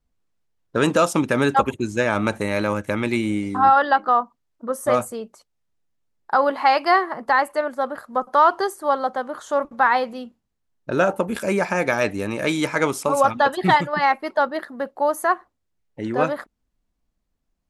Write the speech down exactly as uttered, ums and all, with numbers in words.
طب انت اصلا بتعملي طب الطبيخ ازاي عامه يعني لو هتعملي؟ هقول لك اه. بص يا اه. سيدي، اول حاجة انت عايز تعمل طبيخ بطاطس ولا طبيخ شوربة عادي؟ لا طبيخ اي حاجه عادي، يعني اي حاجه هو بالصلصه عامه. الطبيخ انواع، في طبيخ بالكوسة، ايوه. طبيخ